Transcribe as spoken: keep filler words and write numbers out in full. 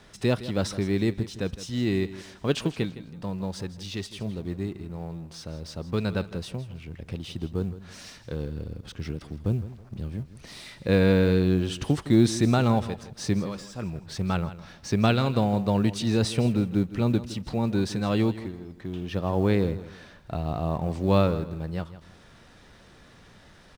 qui va se révéler petit à petit. Et en fait, je trouve qu'elle, dans, dans cette digestion de la B D et dans sa, sa bonne adaptation, je la qualifie de bonne euh, parce que je la trouve bonne, bien vu. Euh, je trouve que c'est malin en fait. C'est, ouais, c'est ça le mot. C'est malin. C'est malin dans, dans l'utilisation de, de plein de petits points de scénario que, que Gérard Way a, a, envoie de manière